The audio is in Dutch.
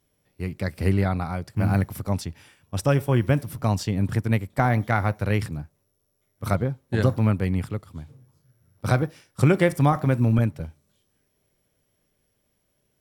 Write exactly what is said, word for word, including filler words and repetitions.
Hier kijk ik het hele jaar naar uit. Ik ben mm. eindelijk op vakantie. Maar stel je voor, je bent op vakantie en het begint in één keer keihard en keihard te regenen. Begrijp je? Op ja. dat moment ben je niet gelukkig mee. Begrijp je? Geluk heeft te maken met momenten.